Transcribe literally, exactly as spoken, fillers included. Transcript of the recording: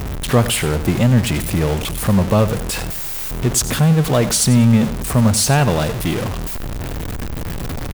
structure of the energy field from above it. It's kind of like seeing it from a satellite view.